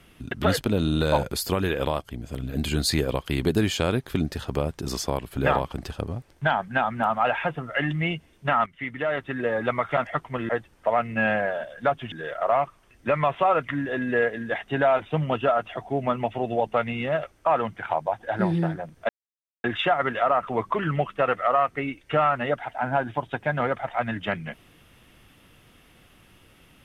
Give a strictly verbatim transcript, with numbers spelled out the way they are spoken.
بالنسبة للأسترالي العراقي مثلا اللي عنده جنسية عراقية بيقدر يشارك في الانتخابات إذا صار في العراق نعم. انتخابات؟ نعم نعم نعم على حسب علمي نعم. في بداية لما كان حكم العد طبعا لا توجد العراق، لما صارت الاحتلال ثم جاءت حكومة المفروض وطنية قالوا انتخابات. أهلا وسهلا. الشعب العراقي وكل مغترب عراقي كان يبحث عن هذه الفرصة كأنه يبحث عن الجنة.